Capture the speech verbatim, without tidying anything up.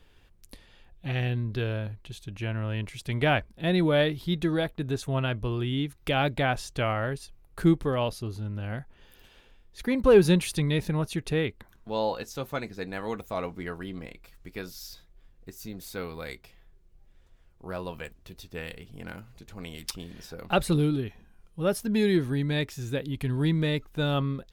And uh, just a generally interesting guy. Anyway, he directed this one, I believe. Gaga stars. Cooper also's in there. Screenplay was interesting. Nathan, what's your take? Well, it's so funny because I never would have thought it would be a remake because it seems so, like, relevant to today, you know, to twenty eighteen. So absolutely. Well, that's the beauty of remakes is that you can remake them